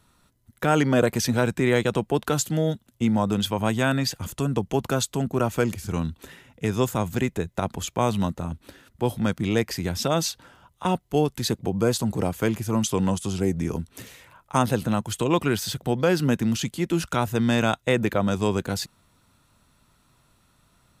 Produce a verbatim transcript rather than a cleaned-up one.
Καλημέρα και συγχαρητήρια για το podcast μου. Είμαι ο Αντώνης Βαβαγιάννης. Αυτό είναι το podcast των κουραφέλκυθρων. Εδώ θα βρείτε τα αποσπάσματα που έχουμε επιλέξει για σας από τις εκπομπές των κουραφέλκυθρων στο Νόστος Radio. Αν θέλετε να ακούσετε ολόκληρες τις εκπομπές με τη μουσική τους κάθε μέρα έντεκα με δώδεκα